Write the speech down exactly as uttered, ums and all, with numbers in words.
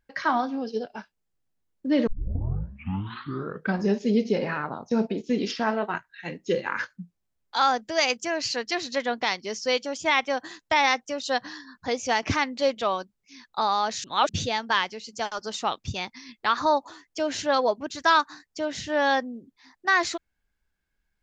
看完了之后觉得啊，那种就是感觉自己解压了，就比自己刷个碗还解压。哦，对，就是就是这种感觉，所以就现在就大家就是很喜欢看这种呃爽片吧，就是叫做爽片。然后就是我不知道，就是那说